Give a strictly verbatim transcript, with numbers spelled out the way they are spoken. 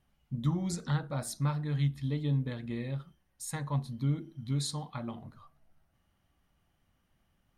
douze impasse Marguerite Leyenberger, cinquante-deux, deux cents à Langres